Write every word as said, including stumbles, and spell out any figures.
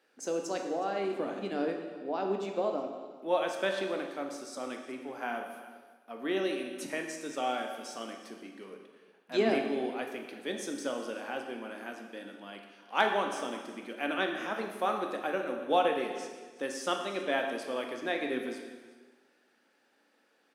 So it's like, why, right. you know, why would you bother? Well, especially when it comes to Sonic, people have a really intense desire for Sonic to be good. And yeah. people, I think, convince themselves that it has been when it hasn't been. And like, I want Sonic to be good. And I'm having fun with it. I don't know what it is. There's something about this where like as negative as